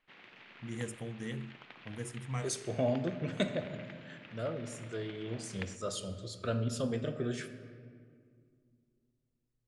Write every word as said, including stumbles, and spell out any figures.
me responder. Vamos ver se a gente marca. Respondo. Não, isso daí, sim, esses assuntos para mim são bem tranquilos de